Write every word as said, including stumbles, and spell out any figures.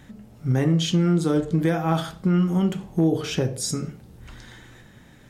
Menschen sollten wir achten und hochschätzen.